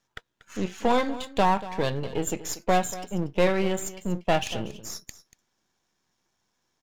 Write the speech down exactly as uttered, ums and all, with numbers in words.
Reformed doctrine is expressed in various confessions.